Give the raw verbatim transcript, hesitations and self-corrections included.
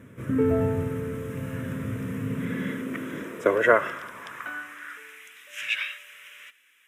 怎么回事？